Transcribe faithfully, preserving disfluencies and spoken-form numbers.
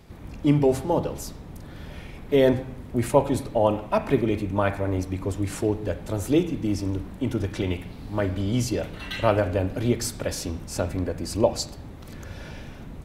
in both models. And we focused on upregulated microR N As because we thought that translating these in, into the clinic might be easier rather than re-expressing something that is lost.